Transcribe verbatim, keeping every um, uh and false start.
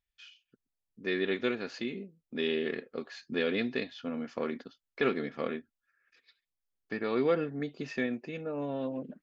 De directores así, de, Ox- de Oriente, es uno de mis favoritos. Creo que mi favorito. Pero igual Mickey Seventino